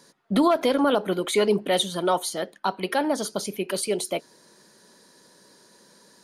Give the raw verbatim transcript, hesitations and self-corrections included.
Duu a terme la producció d'impresos en òfset aplicant les especificacions tècniques.